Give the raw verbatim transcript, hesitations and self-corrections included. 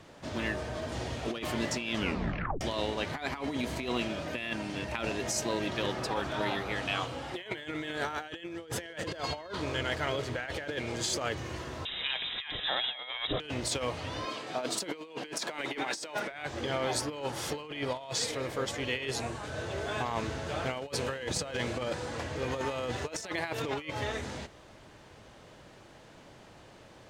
when you're away from the team and low? Like, how, how were you feeling then, and how did it slowly build toward where you're here now? Yeah, man. I mean, I, I didn't really think I got hit that hard, and then I kind of looked back at it and just like, and so uh, it just took a little bit to kind of get myself back. You know, it was a little floaty lost for the first few days, and um, you know, it wasn't very exciting. But the, the, the second half of the week,